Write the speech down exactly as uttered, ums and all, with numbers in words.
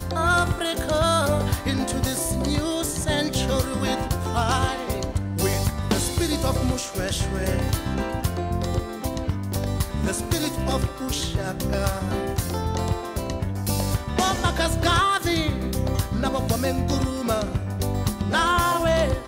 Africa into this new century with pride, with the spirit of Mushweshwe, the spirit of Ushaka. Omakaskavi, Nabapamenguruma, Nawe.